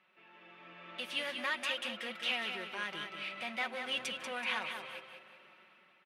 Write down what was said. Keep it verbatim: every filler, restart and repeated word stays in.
If you have not taken good care of your body, then that will lead to poor health.